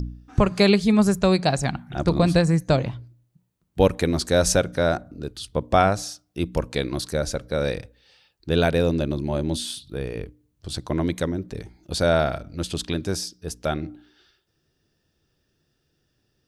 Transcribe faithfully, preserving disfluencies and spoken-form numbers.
¿Por qué elegimos esta ubicación? Ah, Tú pues cuenta esa historia. Porque nos queda cerca de tus papás y porque nos queda cerca de, del área donde nos movemos de, pues, económicamente. O sea, nuestros clientes están